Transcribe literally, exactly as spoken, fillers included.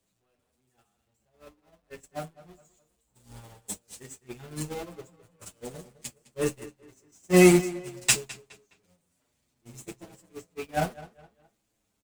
seis, viste cómo se despega